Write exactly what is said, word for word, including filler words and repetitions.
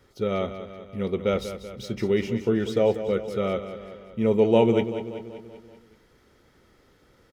uh, you know, the best situation for yourself, but, uh, you know, the love of the